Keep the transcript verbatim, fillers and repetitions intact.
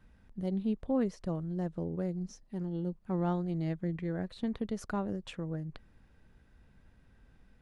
Then he poised on level wings and looked around in every direction to discover the truant.